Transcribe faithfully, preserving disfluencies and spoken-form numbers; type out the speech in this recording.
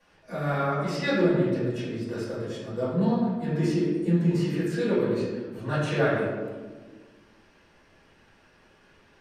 Исследования эти начались достаточно давно, интенсифицировались в начале